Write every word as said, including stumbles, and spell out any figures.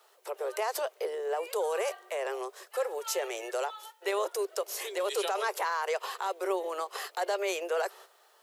proprio al teatro, e l'autore erano Corbucci e Amendola. Devo tutto, Quindi, devo tutto diciamo... a Macario, a Bruno, ad Amendola.